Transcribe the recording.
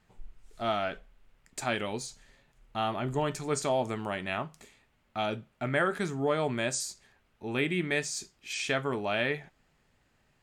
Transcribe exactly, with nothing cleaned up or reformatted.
uh, titles. Um, I'm going to list all of them right now. Uh, America's Royal Miss, Lady Miss Chevrolet,